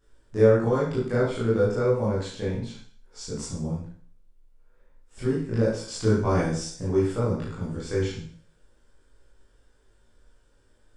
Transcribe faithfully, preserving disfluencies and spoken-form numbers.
"They are going to capture the telephone exchange," said someone. Three cadets stood by us, and we fell into conversation.